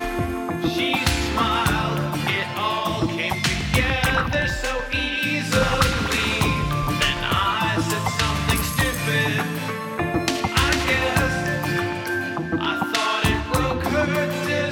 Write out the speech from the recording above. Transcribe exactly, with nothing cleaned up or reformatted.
She smiled, it all came together so easily. Then I said something stupid, I guess. I thought it broke her.